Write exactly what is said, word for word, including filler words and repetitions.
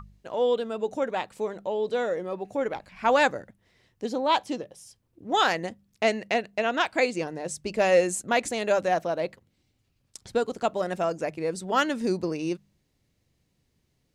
an old immobile quarterback for an older immobile quarterback. However, there's a lot to this. One, and and and I'm not crazy on this because Mike Sando at The Athletic spoke with a couple N F L executives, one of who believe